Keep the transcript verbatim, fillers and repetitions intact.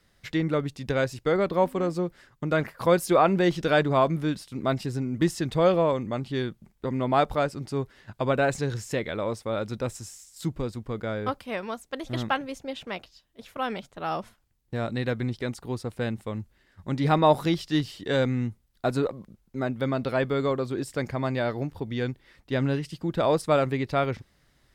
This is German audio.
stehen, glaube ich, die dreißig Burger drauf oder so. Und dann kreuzt du an, welche drei du haben willst. Und manche sind ein bisschen teurer und manche haben Normalpreis und so. Aber da ist eine sehr geile Auswahl. Also das ist super, super geil. Okay, muss, bin ich ja. gespannt, wie es mir schmeckt. Ich freue mich drauf. Ja, nee, da bin ich ganz großer Fan von. Und die haben auch richtig, ähm, also mein, wenn man drei Burger oder so isst, dann kann man ja rumprobieren. Die haben eine richtig gute Auswahl an vegetarischen.